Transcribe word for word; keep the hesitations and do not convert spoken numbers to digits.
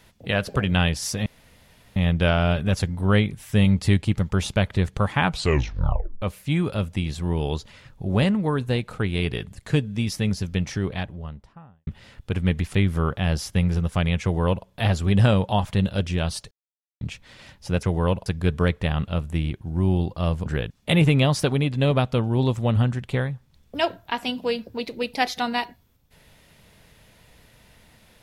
Yeah, it's pretty nice. And uh, that's a great thing to keep in perspective. Perhaps a few of these rules, when were they created? Could these things have been true at one time, but have maybe favor as things in the financial world, as we know, often adjust? So that's a world. It's a good breakdown of the rule of one hundred. Anything else that we need to know about the rule of one hundred, Carrie? Nope. I think we, we, we touched on that